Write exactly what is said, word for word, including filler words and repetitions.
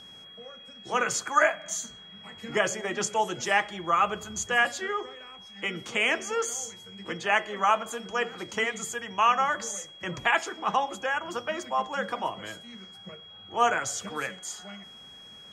What a script! You guys see they just stole the Jackie Robinson statue in Kansas when Jackie Robinson played for the Kansas City Monarchs and Patrick Mahomes' dad was a baseball player? Come on, man. What a script.